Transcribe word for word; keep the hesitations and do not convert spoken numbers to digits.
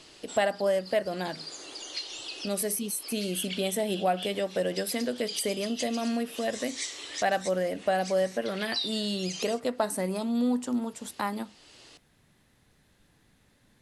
para poder perdonar. No sé si, si, si piensas igual que yo, pero yo siento que sería un tema muy fuerte para poder, para poder perdonar y creo que pasaría muchos, muchos años